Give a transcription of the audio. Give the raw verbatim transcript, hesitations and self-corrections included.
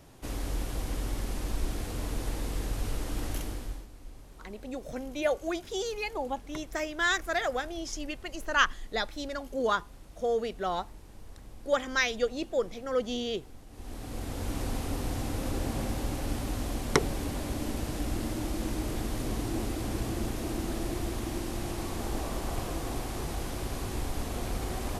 อันนี้เป็นอยู่คนเดียวอุ้ยพี่เนี่ยหนูแบบดีใจมากจะได้แบบว่ามีชีวิตเป็นอิสระแล้วพี่ไม่ต้องกลัวโควิดหรอกลัวทำไมโยญี่ปุ่นเทคโนโลยี